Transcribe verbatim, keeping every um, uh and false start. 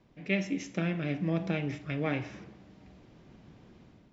I guess it's time I have more time with my wife.